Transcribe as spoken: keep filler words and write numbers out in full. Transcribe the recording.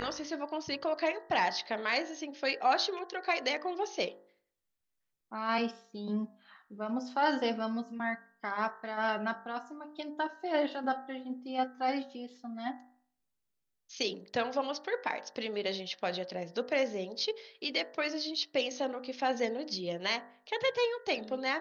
Não sei se eu vou conseguir colocar em prática, mas assim, foi ótimo trocar ideia com você. Ai, sim. Vamos fazer, vamos marcar para na próxima quinta-feira, já dá pra gente ir atrás disso, né? Sim, então vamos por partes. Primeiro a gente pode ir atrás do presente e depois a gente pensa no que fazer no dia, né? Que até tem um tempo, né?